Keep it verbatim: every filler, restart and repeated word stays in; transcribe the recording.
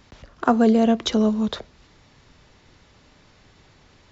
а валера пчеловод